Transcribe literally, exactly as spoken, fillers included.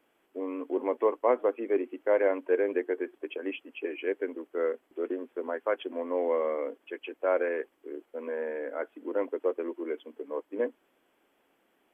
Un următor pas va fi verificarea în teren de către specialiștii C E J, pentru că dorim să mai facem o nouă cercetare, să ne asigurăm că toate lucrurile sunt în ordine.